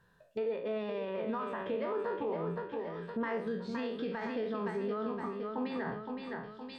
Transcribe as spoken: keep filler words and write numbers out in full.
É, é, nossa, aquele é muito bom. Mas o de que vai feijãozinho eu não comi não.